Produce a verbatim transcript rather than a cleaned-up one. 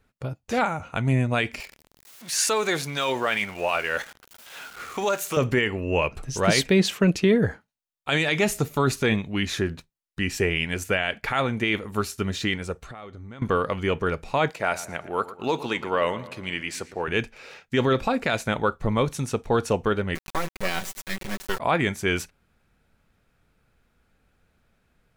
But yeah, I mean, like, so there's no running water. What's the big whoop, it's right? The space frontier. I mean, I guess the first thing we should be saying is that Kyle and Dave versus the Machine is a proud member of the Alberta Podcast Network, locally grown, community supported. The Alberta Podcast Network promotes and supports Alberta-made podcasts and connects their audiences